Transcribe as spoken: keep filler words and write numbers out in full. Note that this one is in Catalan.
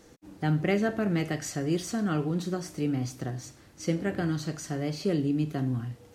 L'empresa permet excedir-se en alguns dels trimestres, sempre que no s'excedeixi el límit anual.